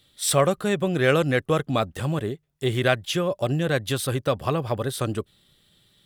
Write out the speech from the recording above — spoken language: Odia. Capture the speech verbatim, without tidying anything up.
ସଡ଼କ ଏବଂ ରେଳ ନେଟ୍‌ୱାର୍କ ମାଧ୍ୟମରେ ଏହି ରାଜ୍ୟ ଅନ୍ୟ ରାଜ୍ୟ ସହିତ ଭଲ ଭାବରେ ସଂଯୁ